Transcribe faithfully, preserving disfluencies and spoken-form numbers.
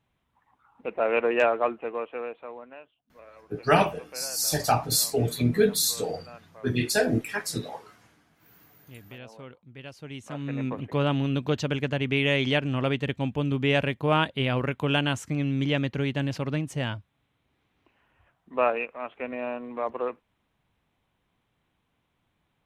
Eta gero ja galtzeko zebe zauenez. The brothers set up a sporting goods store with its own catalogue. Beraz hori izango da munduko txapelketari begira hilar nolabait ere konpondu beharrekoa e aurreko lana azken mila metroetan ez ordaintzea? Bai, azkenean ba, pro...